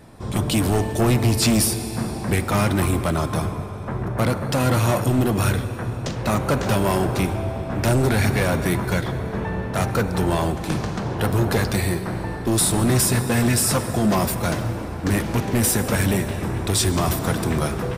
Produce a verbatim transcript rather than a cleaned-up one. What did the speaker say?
क्योंकि वो कोई भी चीज बेकार नहीं बनाता। परखता रहा उम्र भर ताकत दवाओं की, दंग रह गया देखकर ताकत दुआओं की। प्रभु कहते हैं तू सोने से पहले सबको माफ कर, मैं उठने से पहले तुझे माफ कर दूंगा।